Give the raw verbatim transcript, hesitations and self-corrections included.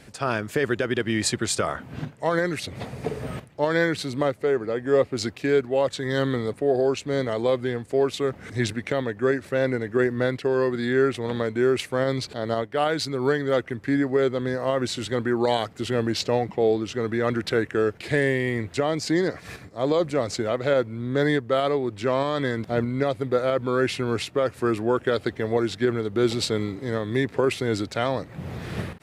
Time, favorite W W E superstar? Arn Anderson. Arn Anderson is my favorite. I grew up as a kid watching him in the Four Horsemen. I love the Enforcer. He's become a great friend and a great mentor over the years, one of my dearest friends. And now guys in the ring that I've competed with, I mean, obviously there's going to be Rock, there's going to be Stone Cold, there's going to be Undertaker, Kane, John Cena. I love John Cena. I've had many a battle with John, and I have nothing but admiration and respect for his work ethic and what he's given to the business, and, you know, me personally as a talent.